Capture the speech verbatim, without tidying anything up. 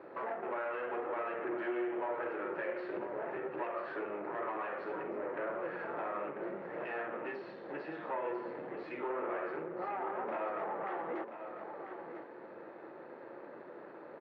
Violin, what the violin could do, all kinds of effects and flux and harmonics and things like that. Um, and this this is called Siegel and Weisen. Uh,